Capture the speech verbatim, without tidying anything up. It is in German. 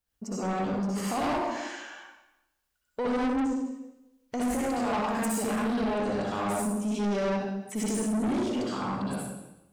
und so weiter und so fort. Und es gibt aber auch ganz viele andere Leute da draußen, die sich das nicht getrauen, das